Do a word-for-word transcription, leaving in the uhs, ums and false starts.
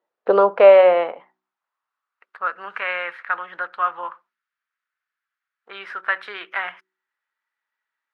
Tu não quer... Tu não quer ficar longe da tua avó? Isso, tá te... É.